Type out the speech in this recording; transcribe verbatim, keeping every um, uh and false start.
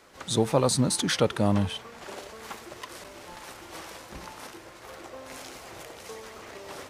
So verlassen ist die Stadt gar nicht.